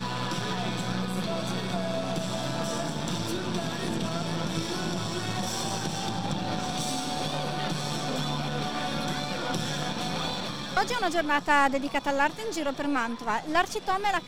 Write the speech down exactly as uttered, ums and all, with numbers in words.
Oggi è una giornata dedicata all'arte in giro per Mantova. L'Arcitome è la